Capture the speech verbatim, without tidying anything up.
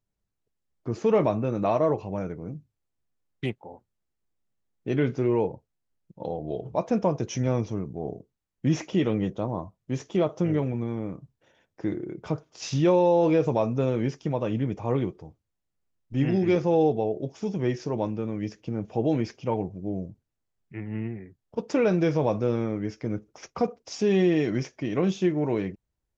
그 술을 만드는 나라로 가봐야 되거든. 그니까. 예를 들어, 어, 뭐, 바텐더한테 중요한 술, 뭐, 위스키 이런 게 있잖아. 위스키 같은 응. 경우는 그 각 지역에서 만드는 위스키마다 이름이 다르게 붙어. 응, 응, 미국에서 뭐 옥수수 베이스로 만드는 위스키는 버번 위스키라고 부르고, 응. 스코틀랜드에서 만드는 위스키는 스카치 위스키 이런 식으로